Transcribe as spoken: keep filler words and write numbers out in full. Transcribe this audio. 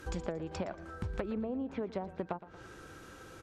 to thirty-two, but you may need to adjust the buffer